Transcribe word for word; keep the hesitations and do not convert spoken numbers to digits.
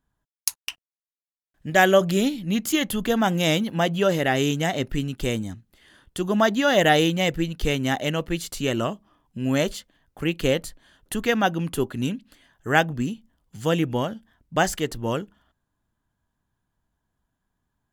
Ndalogi, nitie tuke mang'eny ma ji ohero ahinya e piny Kenya. Tugo ma ji ohero ahinya e piny Kenya en opich tielo, ng'wech, kriket, tuke mag mtokni, rugby, volleyball, basketball,